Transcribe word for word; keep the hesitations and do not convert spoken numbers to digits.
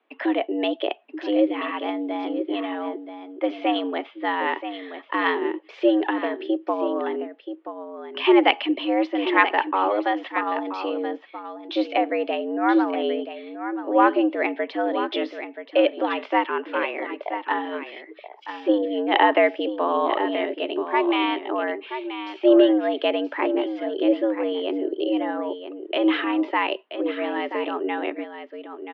couldn't make it do that, and then you know the same with the um, seeing other people and kind of that comparison trap that all of us fall into just every day normally. Walking through infertility just it lights that on fire of seeing other people you know getting pregnant or seemingly getting pregnant so easily, and you know in hindsight we realize we don't know it.